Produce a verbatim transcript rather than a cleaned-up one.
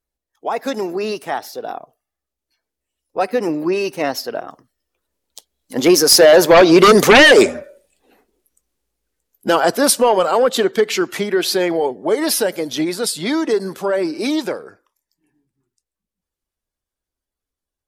Why couldn't we cast it out? Why couldn't we cast it out? And Jesus says, well, you didn't pray. Now, at this moment, I want you to picture Peter saying, well, wait a second, Jesus, you didn't pray either.